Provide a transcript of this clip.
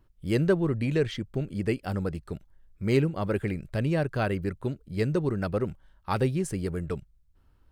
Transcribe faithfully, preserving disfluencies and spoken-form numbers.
எந்தவொரு டீலர்ஷிப்பும் இதை அனுமதிக்கும், மேலும் அவர்களின் தனியார் காரை விற்கும் எந்தவொரு நபரும் அதையே செய்ய வேண்டும்.